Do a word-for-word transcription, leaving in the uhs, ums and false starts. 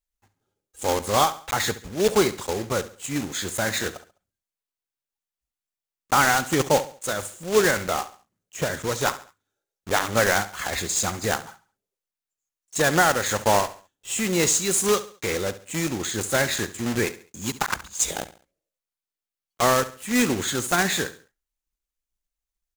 否则他是不会投奔居鲁士三世的。当然最后在夫人的劝说下，两个人还是相见了。见面的时候，叙涅西斯给了居鲁士三世军队一大笔钱，而居鲁士三世